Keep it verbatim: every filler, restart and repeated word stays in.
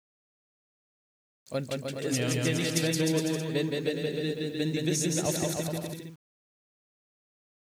Und, und, und es ist ja, ja nicht, wenn, du, wenn, wenn, wenn, wenn, wenn die Wissen auf, auf, auf